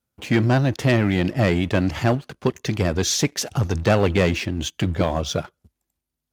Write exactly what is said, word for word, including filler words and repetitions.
humanitarian aid and helped put together six other delegations to Gaza.